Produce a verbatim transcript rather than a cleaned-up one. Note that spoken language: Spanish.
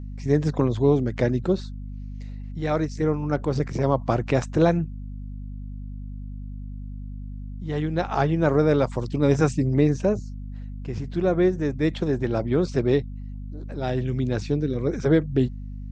accidentes con los juegos mecánicos y ahora hicieron una cosa que se llama Parque Aztlán. Y hay una, hay una rueda de la fortuna de esas inmensas que si tú la ves, de, de hecho desde el avión se ve la iluminación de la rueda, se ve